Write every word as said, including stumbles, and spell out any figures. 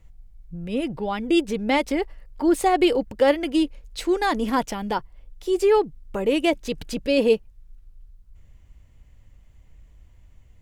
में गुआंढी जिम्मै च कुसै बी उपकरण गी छूह्ना निं हा चांह्दा की जे ओह् बड़े गै चिपचिपे हे।